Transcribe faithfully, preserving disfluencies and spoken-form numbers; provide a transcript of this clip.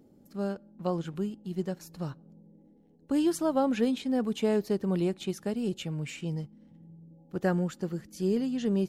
волжбы и ведовства. По ее словам, женщины обучаются этому легче и скорее, чем мужчины, потому что в их теле ежемесячно